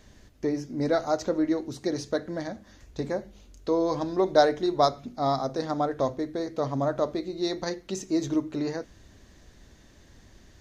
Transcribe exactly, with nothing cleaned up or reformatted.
तो इस मेरा आज का वीडियो उसके रिस्पेक्ट में है, ठीक है। तो हम लोग डायरेक्टली बात आ, आते हैं हमारे टॉपिक पे। तो हमारा टॉपिक ये भाई किस एज ग्रुप के लिए है।